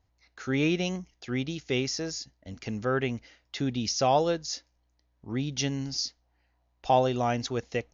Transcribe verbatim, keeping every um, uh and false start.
creating three D faces and converting two D solids, regions, polylines with thickness.